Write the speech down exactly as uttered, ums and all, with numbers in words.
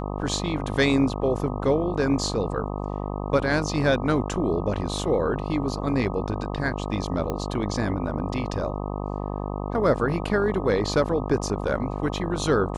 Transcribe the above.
perceived veins both of gold and silver, but as he had no tool but his sword, he was unable to detach these metals to examine them in detail. However, he carried away several bits of them, which he reserved